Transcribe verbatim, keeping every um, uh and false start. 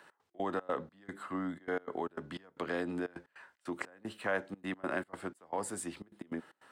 oder Bierkrüge oder Bierbrände, so Kleinigkeiten, die man einfach für zu Hause sich mitnehmen